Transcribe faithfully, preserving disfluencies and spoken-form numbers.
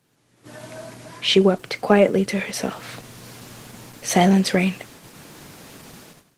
She wept quietly to herself. Silence reigned.